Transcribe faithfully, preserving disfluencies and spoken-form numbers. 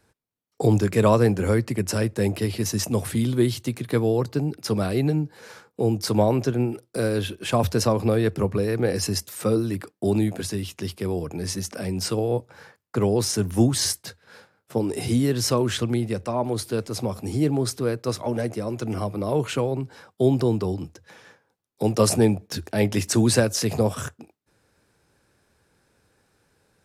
Und gerade in der heutigen Zeit denke ich, es ist noch viel wichtiger geworden, zum einen. Und zum anderen äh, schafft es auch neue Probleme. Es ist völlig unübersichtlich geworden. Es ist ein so grosser Wust von hier Social Media, da musst du etwas machen, hier musst du etwas, oh nein, die anderen haben auch schon und, und, und. Und das nimmt eigentlich zusätzlich noch